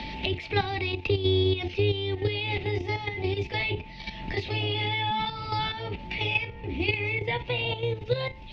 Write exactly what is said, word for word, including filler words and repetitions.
Exploded T N T with the sun is great, cause we all love him, he's a favorite.